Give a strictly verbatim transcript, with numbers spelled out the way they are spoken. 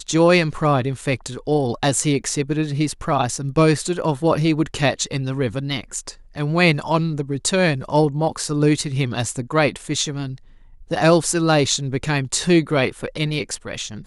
Joy and pride infected all as he exhibited his price and boasted of what he would catch in the river next. And when, on the return, old Mok saluted him as the great fisherman, the elf's elation became too great for any expression.